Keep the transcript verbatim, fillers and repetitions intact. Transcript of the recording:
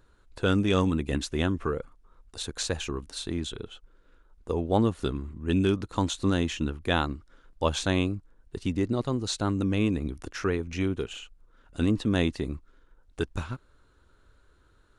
turned the omen against the emperor, the successor of the Caesars, though one of them renewed the consternation of Gan by saying that he did not understand the meaning of the tree of Judas, and intimating that perhaps